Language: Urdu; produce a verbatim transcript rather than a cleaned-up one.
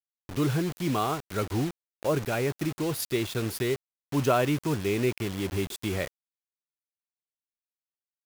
دلہن کی ماں رگھو اور گایتری کو اسٹیشن سے پجاری کو لینے کے لیے بھیجتی ہے۔